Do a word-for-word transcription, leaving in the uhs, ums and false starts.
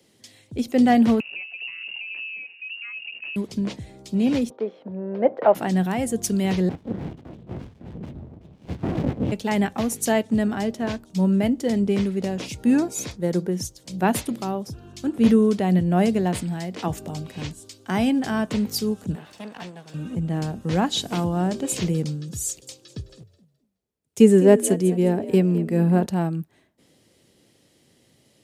Ich bin dein Host. Minuten nehme ich dich mit auf eine Reise zu mehr Gelassenheit. Kleine Auszeiten im Alltag, Momente, in denen du wieder spürst, wer du bist, was du brauchst und wie du deine neue Gelassenheit aufbauen kannst. Ein Atemzug nach dem anderen in der Rush-Hour des Lebens. Diese Sätze, die wir eben gehört haben,